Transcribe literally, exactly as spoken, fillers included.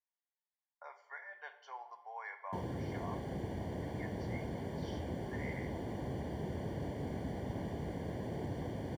A friend had told the boy about the shop, and he had taken his sheep there.